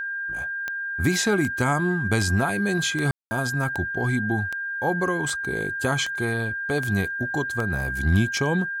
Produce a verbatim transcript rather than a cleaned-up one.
Viseli tam bez najmenšieho náznaku pohybu obrovské, ťažké, pevne ukotvené v ničom